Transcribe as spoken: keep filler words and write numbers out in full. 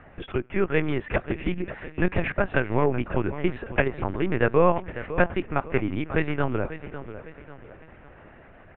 Structure, Rémi Escarpefig ne cache pas sa joie au micro de Chris Alessandri, mais d'abord Patrick Martellini, président de la